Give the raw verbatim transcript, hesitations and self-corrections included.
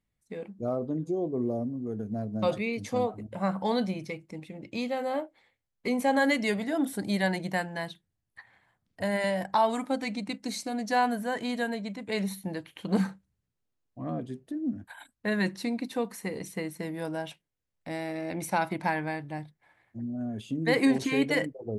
diyorum. Yardımcı olurlar mı böyle nereden Tabii çıktın sen çok. falan? Ha, onu diyecektim şimdi. İran'a insanlar ne diyor biliyor musun İran'a gidenler? Ee, Avrupa'da gidip dışlanacağınıza İran'a gidip el üstünde tutunun. Aa, ciddi mi? Evet, çünkü çok se se- seviyorlar. Ee, misafirperverler. Ha, şimdi Ve o ülkeyi şeyden de dolayı.